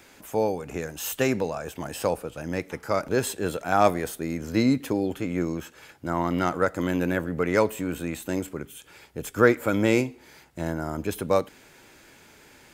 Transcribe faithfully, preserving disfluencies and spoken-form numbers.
forward here and stabilize myself as I make the cut. This is obviously the tool to use. Now, I'm not recommending everybody else use these things, but it's, it's great for me, and I'm just about